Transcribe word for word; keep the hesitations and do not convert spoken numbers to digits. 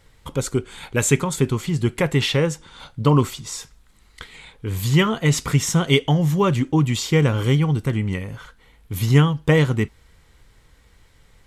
parce que la séquence fait office de catéchèse dans l'office. Viens, Esprit Saint, et envoie du haut du ciel un rayon de ta lumière. Viens, Père des